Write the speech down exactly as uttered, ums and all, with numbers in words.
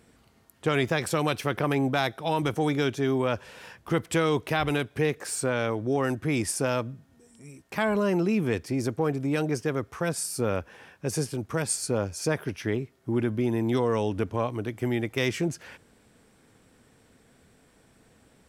Tony, thanks so much for coming back on. Before we go to uh, crypto, cabinet picks, uh, war and peace, uh, Caroline Leavitt, he's appointed the youngest ever press uh, assistant press uh, secretary, who would have been in your old department at communications.